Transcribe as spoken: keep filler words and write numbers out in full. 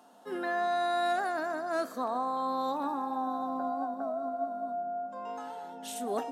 khó suốt